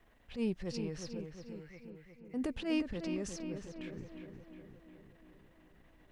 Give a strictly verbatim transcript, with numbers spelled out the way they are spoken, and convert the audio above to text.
Play piteously, and the play piteous with truth.